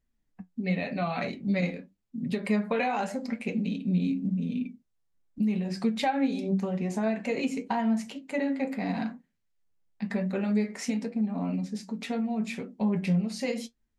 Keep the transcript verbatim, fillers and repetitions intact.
Mira, no hay, me, yo quedé fuera de base porque ni, ni, ni, ni lo he escuchado y podría saber qué dice. Además que creo que acá, acá en Colombia siento que no, no se escucha mucho, o yo no sé